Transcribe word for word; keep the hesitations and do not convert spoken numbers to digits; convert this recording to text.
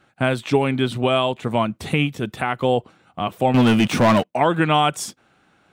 has joined as well. Trevon Tate, a tackle, uh, formerly of the Toronto Argonauts.